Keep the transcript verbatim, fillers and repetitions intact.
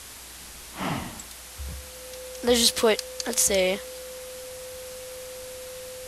Let's just put, let's say,